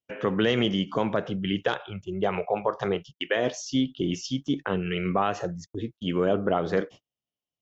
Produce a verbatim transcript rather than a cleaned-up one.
problemi di compatibilità intendiamo comportamenti diversi che i siti hanno in base al dispositivo e al browser